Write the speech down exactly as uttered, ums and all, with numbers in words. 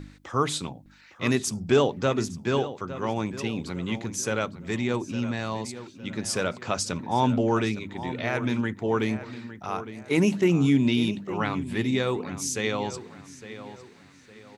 personal. And it's built, Dubb is built for growing teams. I mean, you can set up video emails, you can set up custom onboarding, you can do admin reporting, uh, anything you need around video and sales.